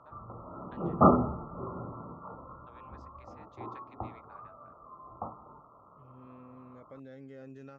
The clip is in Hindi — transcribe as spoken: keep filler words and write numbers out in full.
अंजना। अब इनमें से किसे चेचक की बीवी कहा जाता है? अपन जाएंगे अंजना।